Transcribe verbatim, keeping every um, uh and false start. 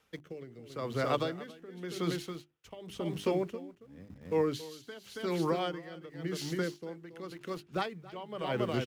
They're calling themselves out. Are they Mister and Missus Thompson Thornton? Yeah, yeah. Or is Steph still riding under Miss Steph Thornton? Because, because they dominated the